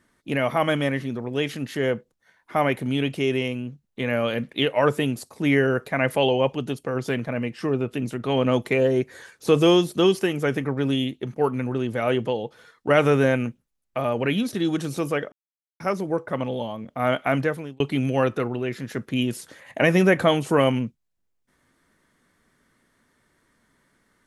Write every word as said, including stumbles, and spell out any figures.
you know, how am I managing the relationship? How am I communicating? You know, and are things clear? Can I follow up with this person? Can I make sure that things are going okay? So those those things I think are really important and really valuable, rather than uh, what I used to do, which is just like, how's the work coming along? I, I'm definitely looking more at the relationship piece, and I think that comes from